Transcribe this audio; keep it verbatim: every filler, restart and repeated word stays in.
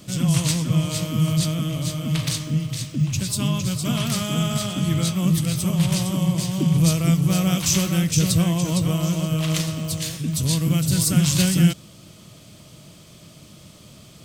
کتاب بهی به نطق تو ورق ورق شده کتابت تربت سجده